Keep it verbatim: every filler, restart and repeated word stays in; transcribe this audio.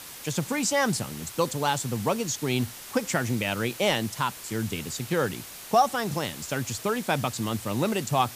Just a free Samsung that's built to last with a rugged screen, quick charging battery, and top-tier data security. Qualifying plans start at just thirty-five bucks a month for unlimited talk,